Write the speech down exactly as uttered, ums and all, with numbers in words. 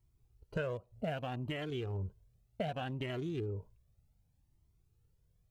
To evangelion, evangelio.